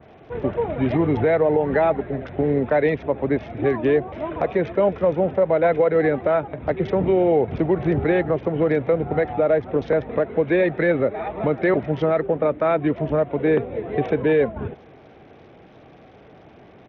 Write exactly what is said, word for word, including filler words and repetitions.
de juros zero alongado, com, com carência para poder se erguer. A questão que nós vamos trabalhar agora é orientar a questão do seguro-desemprego. Nós estamos orientando como é que dará esse processo para poder a empresa manter o funcionário contratado e o funcionário poder receber